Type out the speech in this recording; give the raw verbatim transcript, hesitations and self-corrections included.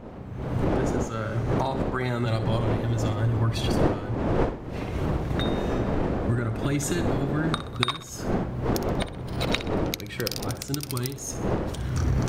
This is a off-brand that I bought on Amazon. It works just fine. We're gonna place it over this. Make sure it locks into place.